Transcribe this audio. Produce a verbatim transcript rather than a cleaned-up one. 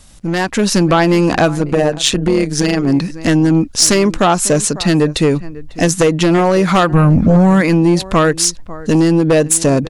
The mattress and binding of the bed should be examined and the same process attended to, as they generally harbor more in these parts than in the bedstead.